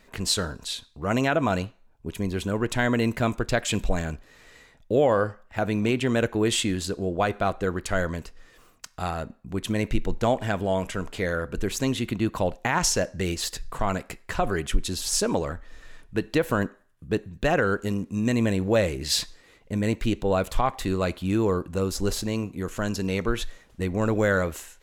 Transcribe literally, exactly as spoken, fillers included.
concerns. Running out of money, which means there's no retirement income protection plan, or having major medical issues that will wipe out their retirement, uh, which many people don't have long-term care, but there's things you can do called asset-based chronic coverage, which is similar, but different, but better in many, many ways. And many people I've talked to, like you or those listening, your friends and neighbors, they weren't aware of